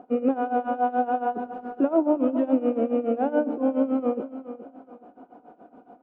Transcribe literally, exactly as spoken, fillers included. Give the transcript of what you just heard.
لهم جنات